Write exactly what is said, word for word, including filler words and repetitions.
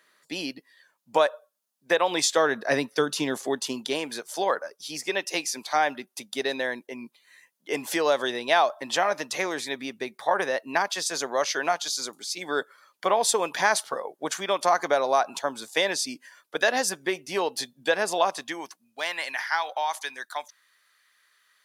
speed, but that only started, I think, thirteen or fourteen games at Florida. He's going to take some time to, to get in there and, and and feel everything out. And Jonathan Taylor is going to be a big part of that, not just as a rusher, not just as a receiver, but also in pass pro, which we don't talk about a lot in terms of fantasy, but that has a big deal to, that has a lot to do with when and how often they're comfortable